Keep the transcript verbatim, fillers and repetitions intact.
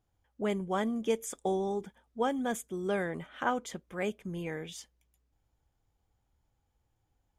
When one gets old, one must learn how to break mirrors.